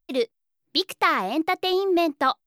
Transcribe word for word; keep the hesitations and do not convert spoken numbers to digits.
ビクターエンタテインメント